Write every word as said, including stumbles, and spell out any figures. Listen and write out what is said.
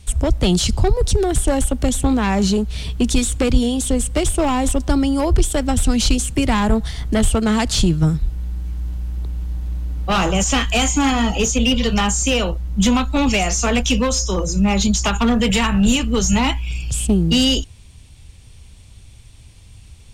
potente. Como que nasceu essa personagem e que experiências pessoais ou também observações te inspiraram nessa narrativa? Olha, essa, essa, esse livro nasceu de uma conversa. Olha que gostoso, né? A gente está falando de amigos, né? Sim. E